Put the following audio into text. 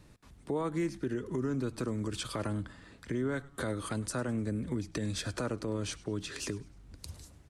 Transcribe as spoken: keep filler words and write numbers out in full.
Буагилбэр өрөөнд дотор өнгөрч гарan Ревеккаг ганцаарнг нь үлдээн шатаар доош бууж эхлэв.